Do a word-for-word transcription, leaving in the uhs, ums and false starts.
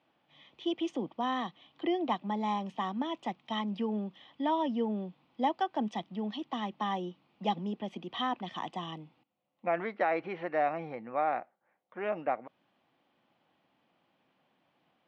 ที่พิสูจน์ว่าเครื่องดักแมลงสามารถจัดการยุงล่อยุงแล้วก็กำจัดยุงให้ตายไปอย่างมีประสิทธิภาพนะคะอาจารย์งานวิจัยที่แสดงให้เห็นว่าเครื่องดัก